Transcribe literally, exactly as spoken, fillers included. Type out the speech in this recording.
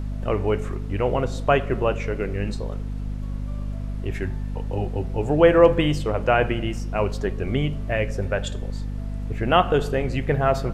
Now avoid fruit. You don't want to spike your blood sugar and your insulin. If you're overweight or obese or have diabetes, I would stick to meat, eggs, and vegetables. If you're not those things, you can have some